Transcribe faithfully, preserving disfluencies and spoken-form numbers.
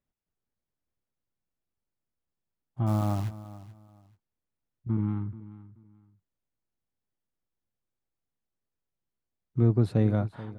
हाँ। हम्म। बिल्कुल सही कहा।